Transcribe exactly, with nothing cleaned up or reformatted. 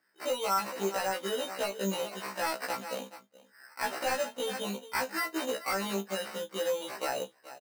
curiosity that I really felt the need to start something. I started thinking, I can't be the only person feeling this way.